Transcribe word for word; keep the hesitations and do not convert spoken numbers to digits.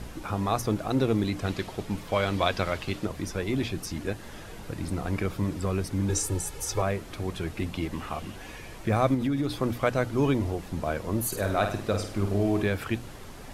Hamas und andere militante Gruppen feuern weiter Raketen auf israelische Ziele. Bei diesen Angriffen soll es mindestens zwei Tote gegeben haben. Wir haben Julius von Freytag-Loringhofen bei uns. Er leitet das Büro der Friedens